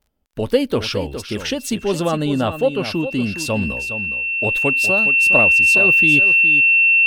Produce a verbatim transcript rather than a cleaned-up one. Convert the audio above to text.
Po tejto show ste všetci pozvaní na fotoshooting so mnou. Odfoť sa, sprav si selfie